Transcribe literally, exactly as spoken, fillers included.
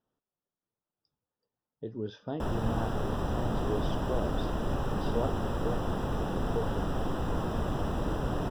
It was faintly marked with transverse stripes and slightly flattened at the bottom.